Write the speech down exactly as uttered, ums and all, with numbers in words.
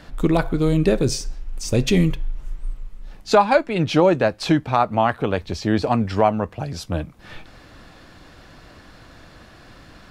Good luck with all your endeavours. Stay tuned. So I hope you enjoyed that two-part micro lecture series on drum replacement.